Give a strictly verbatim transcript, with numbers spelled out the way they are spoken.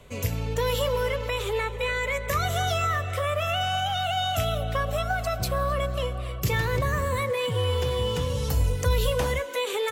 तू ही मोर पहला प्यार, तू ही आखिरी, कभी मुझे छोड़ के जाना नहीं। तू ही मोर पहला